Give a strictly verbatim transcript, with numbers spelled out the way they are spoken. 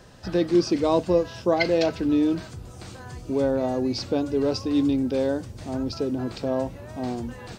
Tegucigalpa Friday afternoon, where uh, we spent the rest of the evening there. Um, we stayed in a hotel. Um,